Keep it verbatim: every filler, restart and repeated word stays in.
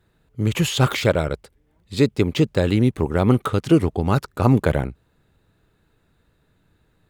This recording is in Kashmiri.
مےٚ چھ سخ شرارت ز تم چھ تعلیمی پروگرامن خٲطرٕ رقوٗمات کم کران۔